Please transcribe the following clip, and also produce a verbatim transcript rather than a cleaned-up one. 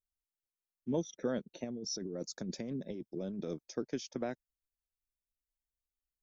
Most current Camel cigarettes contain a blend of Turkish tobacco.